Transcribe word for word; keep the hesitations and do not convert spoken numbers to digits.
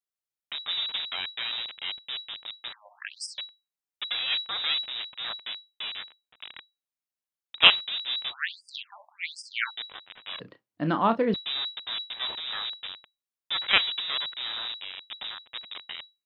And the author is